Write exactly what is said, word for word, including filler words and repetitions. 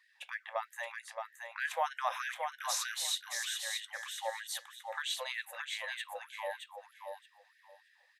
perspective on things. On things. I just wanted to know how you want to assess your series and your performance, personally and for the games.